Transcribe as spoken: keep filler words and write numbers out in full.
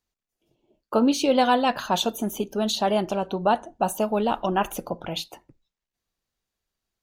Komisio ilegalak jasotzen zituen sare antolatu bat bazegoela onartzeko prest.